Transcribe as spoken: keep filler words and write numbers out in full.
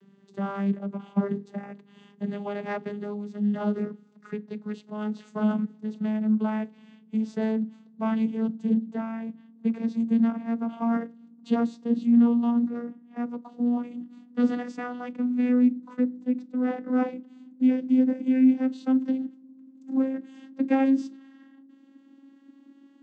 died of a heart attack. And then what happened, there was another cryptic response from this man in black. He said, Barney Hill did die because he did not have a heart, just as you no longer have a coin. Doesn't it sound like a very cryptic threat, right? The idea that here you have something where the guy's